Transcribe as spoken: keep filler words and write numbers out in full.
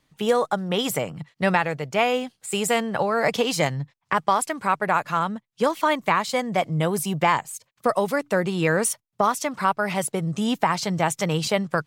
feel amazing, no matter the day, season, or occasion. At Boston Proper dot com, you'll find fashion that knows you best. For over thirty years, Boston Proper has been the fashion destination for